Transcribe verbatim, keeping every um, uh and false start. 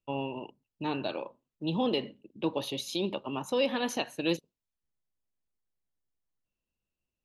おなんだろう、日本でどこ出身とか、まあそういう話はする。